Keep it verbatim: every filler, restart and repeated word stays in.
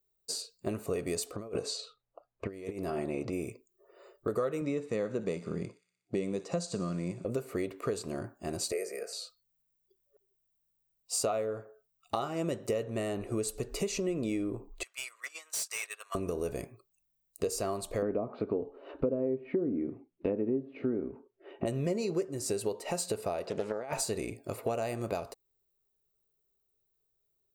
and Flavius Promotus, three eighty-nine A D, regarding the affair of the bakery, being the testimony of the freed prisoner Anastasius. Sire, I am a dead man who is petitioning you to be reinstated among the living. This sounds paradoxical, but I assure you that it is true, and many witnesses will testify to the veracity of what I am about to